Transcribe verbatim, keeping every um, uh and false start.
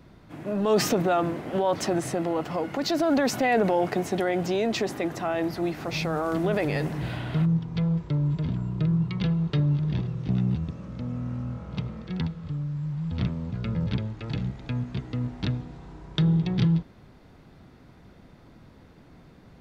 Most of them wanted a symbol of hope, which is understandable considering the interesting times we for sure are living in.